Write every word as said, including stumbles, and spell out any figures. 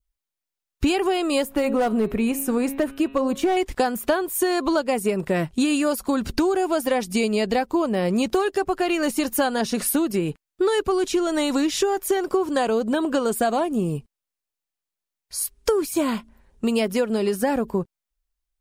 Первое место и главный приз выставки получает Констанция Благозенко. Ее скульптура «Возрождение дракона» не только покорила сердца наших судей, но и получила наивысшую оценку в народном голосовании. «Стуся!» Меня дернули за руку,